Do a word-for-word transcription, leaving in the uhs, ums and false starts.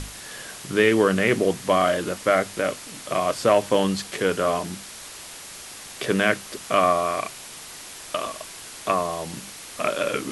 they were enabled by the fact that uh, cell phones could um, connect uh, uh, um, uh,